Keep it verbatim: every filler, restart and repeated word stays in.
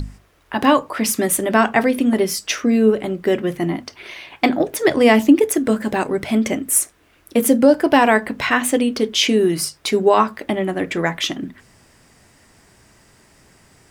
about Christmas and about everything that is true and good within it. And ultimately, I think it's a book about repentance. It's a book about our capacity to choose to walk in another direction.